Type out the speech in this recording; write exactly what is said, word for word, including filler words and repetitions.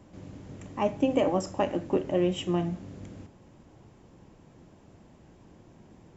I think that was quite a good arrangement